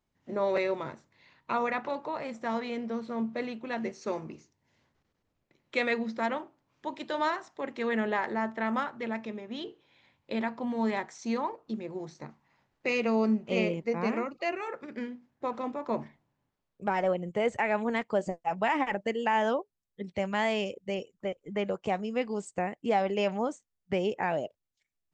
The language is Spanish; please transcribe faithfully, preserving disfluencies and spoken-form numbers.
No veo más. Ahora poco he estado viendo son películas de zombies, que me gustaron un poquito más porque, bueno, la, la trama de la que me vi era como de acción y me gusta. Pero de, de Epa. terror, terror, mm, mm, poco a poco. Vale, bueno, entonces hagamos una cosa. Voy a dejar de lado el tema de, de, de, de lo que a mí me gusta y hablemos de, a ver.